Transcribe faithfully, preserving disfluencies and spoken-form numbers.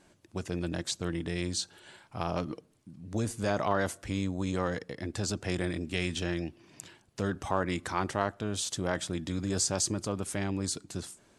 within the next thirty days. Uh, with that R F P, we are anticipating engaging third-party contractors to actually do the assessments of the families to